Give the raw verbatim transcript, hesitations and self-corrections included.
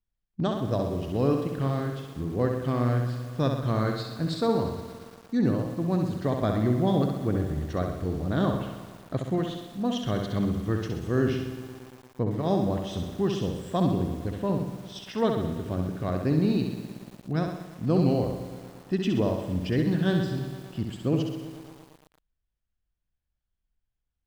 Not with all those loyalty cards, reward cards, club cards, and so on. You know, the ones that drop out of your wallet whenever you try to pull one out. Of course, most cards come with a virtual version, but we've all watched some poor soul fumbling with their phone, struggling to find the card they need. Well, no more. DigiWealth from Jayden Hanson keeps those